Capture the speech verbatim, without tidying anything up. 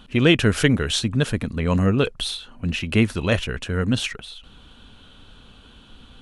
He laid her finger significantly on her lips when she gave the letter to her mistress.